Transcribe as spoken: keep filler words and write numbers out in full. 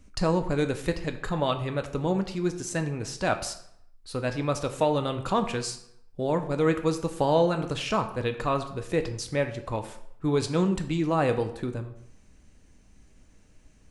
tell whether the fit had come on him at the moment he was descending the steps, so that he must have fallen unconscious, or whether it was the fall and the shock that had caused the fit in Smerdyakov, who was known to be liable to them.